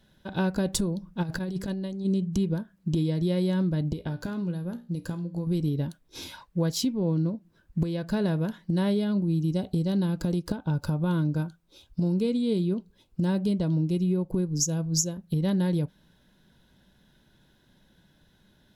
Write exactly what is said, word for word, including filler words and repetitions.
akato akaali kannannyini ddiba lye yali ayambadde akaamulaba ne kamugoberera. Wakiba ono bwe yakalaba n'ayanguyirira era n'akaleka akabanga. Mu ngeri eyo n'agenda mu ngeri y'okwebuzaabuza era n'alya